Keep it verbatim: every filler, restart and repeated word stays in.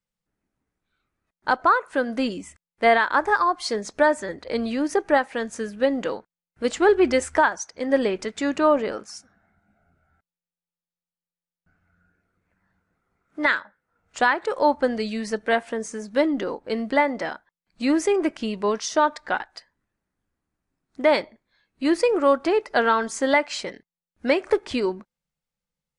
Apart from these, there are other options present in User Preferences window, which will be discussed in the later tutorials. Now, try to open the User Preferences window in Blender using the keyboard shortcut. Then, using Rotate Around selection, make the cube